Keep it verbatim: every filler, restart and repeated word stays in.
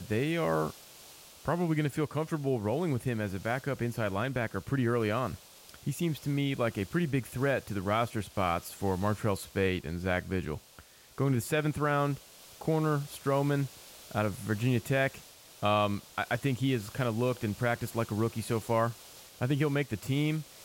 they are probably going to feel comfortable rolling with him as a backup inside linebacker pretty early on. He seems to me like a pretty big threat to the roster spots for Martrell Spate and Zach Vigil. Going to the seventh round, corner, Stroman out of Virginia Tech. Um, I, I think he has kind of looked and practiced like a rookie so far. I think he'll make the team.